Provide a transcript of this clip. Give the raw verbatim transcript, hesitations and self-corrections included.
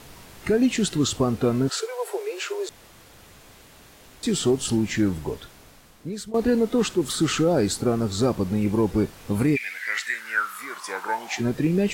Количество спонтанных срывов уменьшилось до пятисот случаев в год. Несмотря на то, что в США и странах Западной Европы время нахождения в вирте ограничено тремя